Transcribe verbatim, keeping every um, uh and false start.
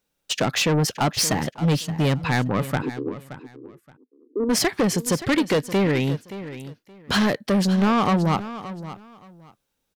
structure was upset, making the empire more fragile. On the surface, it's a pretty good theory, but there's not a lot